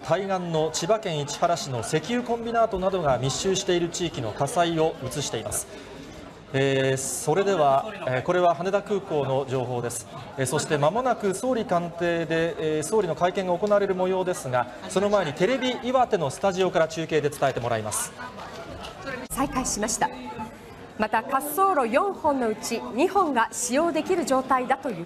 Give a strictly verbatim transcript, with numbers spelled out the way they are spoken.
対岸の千葉県市原市の石油コンビナートなどが密集している地域の火災を映しています。えー、それでは、えー、これは羽田空港の情報です。えー、そして間もなく総理官邸で、えー、総理の会見が行われる模様ですが、その前にテレビ岩手のスタジオから中継で伝えてもらいます。再開しました。また滑走路よんほんのうちにほんが使用できる状態だという